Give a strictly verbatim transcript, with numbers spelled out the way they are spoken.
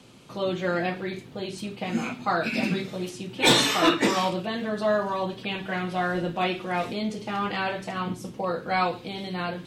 closure, every place you can park, every place you can't park, where all the vendors are, where all the campgrounds are, the bike route into town, out of town, support route in and out of